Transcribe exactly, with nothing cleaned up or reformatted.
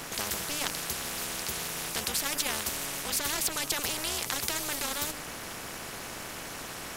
Tapi ya, tentu saja usaha semacam ini akan mendorong